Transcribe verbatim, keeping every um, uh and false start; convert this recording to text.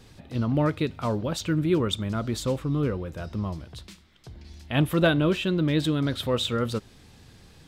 in a market our Western viewers may not be so familiar with at the moment. And for that notion, the Meizu M X four serves as